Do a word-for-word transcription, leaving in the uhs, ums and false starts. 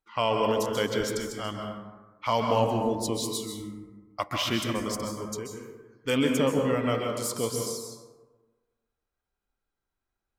how we're meant to digest it and how Marvel wants us to appreciate and understand what it. Then later, Obi and I will discuss